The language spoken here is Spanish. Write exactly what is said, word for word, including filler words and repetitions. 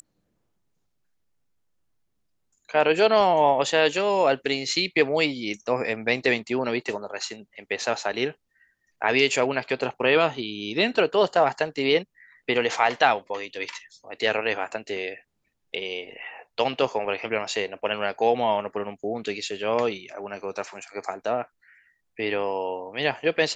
Claro, yo no, o sea, yo al principio, muy to- en dos mil veintiuno, viste, cuando recién empezaba a salir, había hecho algunas que otras pruebas y dentro de todo está bastante bien, pero le faltaba un poquito, viste. Cometía errores bastante eh, tontos, como por ejemplo, no sé, no poner una coma o no poner un punto y qué sé yo, y alguna que otra función que faltaba. Pero mira, yo pensé